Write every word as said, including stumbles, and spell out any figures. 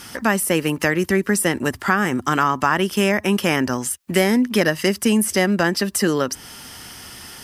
by saving thirty-three percent with Prime on all body care and candles. Then get a fifteen-stem bunch of tulips